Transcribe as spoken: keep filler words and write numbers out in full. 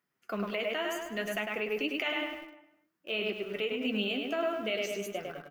completas nos sacrifican el rendimiento del sistema.